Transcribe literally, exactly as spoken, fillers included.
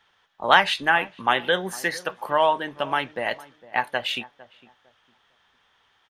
Last night my little sister crawled into my bed after she